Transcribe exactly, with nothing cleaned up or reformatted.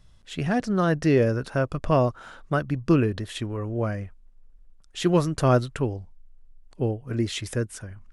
She had an idea that her papa might be bullied if she were away. She wasn't tired at all, or at least she said so.